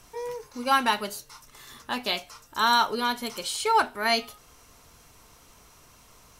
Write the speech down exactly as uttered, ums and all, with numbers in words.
Hmm, we're going backwards. Okay, uh, we're going to take a short break.